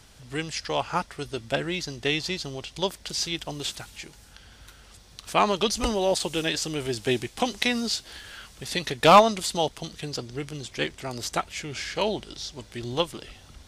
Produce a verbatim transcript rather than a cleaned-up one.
brim straw hat with the berries and daisies and would love to see it on the statue. Farmer Goodsman will also donate some of his baby pumpkins. We think a garland of small pumpkins and ribbons draped around the statue's shoulders would be lovely.